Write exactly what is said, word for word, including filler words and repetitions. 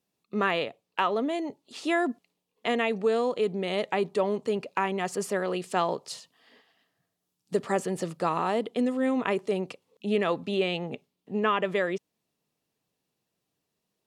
my element here. And I will admit, I don't think I necessarily felt the presence of God in the room. I think, you know, being not a very